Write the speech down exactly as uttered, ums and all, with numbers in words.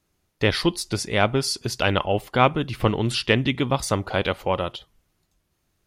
Der Schutz des Erbes ist eine Aufgabe, die von uns ständige Wachsamkeit erfordert.